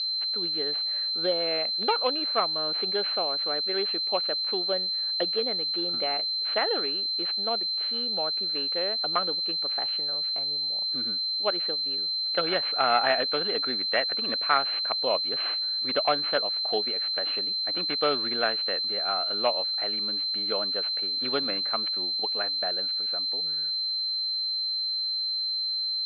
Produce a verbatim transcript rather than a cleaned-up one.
two years, where not only from a single source, right, various reports have proven again and again mm. that salary is not the key motivator among the working professionals anymore. Mm-hmm. What is your view? Oh, yes, uh, I, I totally agree with that. I think in the past couple of years, with the onset of COVID especially, I think people realize that there are a lot of elements beyond just pay, even when it comes to work-life balance, for example. Mm.